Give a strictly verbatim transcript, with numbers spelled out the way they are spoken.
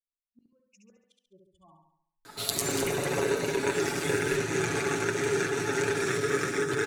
We were drenched with talk.